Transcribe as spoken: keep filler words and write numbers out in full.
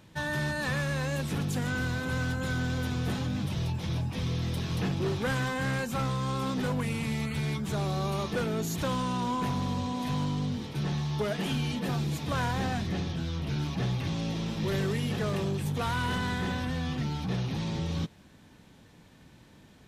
Rise on the wings of the storm, where eagles fly, where eagles fly.